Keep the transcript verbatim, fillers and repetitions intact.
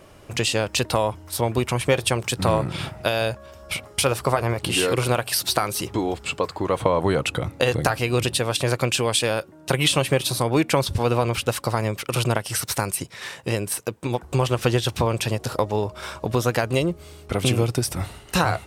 Czy się, czy to samobójczą śmiercią, czy to hmm. e, przedawkowaniem jakichś Jak różnorakich substancji. Było w przypadku Rafała Wojaczka. E, tak. tak, jego życie właśnie zakończyło się tragiczną śmiercią samobójczą spowodowaną przedawkowaniem różnorakich substancji. Więc mo- można powiedzieć, że połączenie tych obu, obu zagadnień. Prawdziwy hmm. artysta. Tak.